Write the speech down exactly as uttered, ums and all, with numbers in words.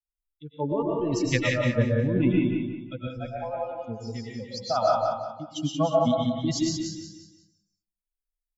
If a workplace cannot prevent bullying, but the psychological safety of staff, it should not be easy.